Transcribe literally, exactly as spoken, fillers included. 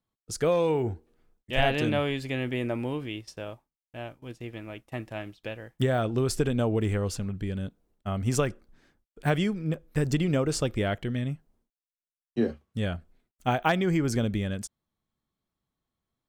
Let's go. Yeah, Captain. I didn't know he was going to be in the movie, so that was even like ten times better. Yeah, Lewis didn't know Woody Harrelson would be in it. Um, he's like, have you, did you notice like the actor, Manny? Yeah. Yeah. I, I knew he was going to be in it.